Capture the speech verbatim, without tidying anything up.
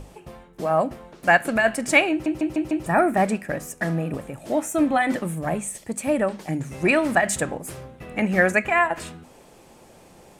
Well, that's about to change. Our Veggie Crisps are made with a wholesome blend of rice, potato, and real vegetables. And here's a catch.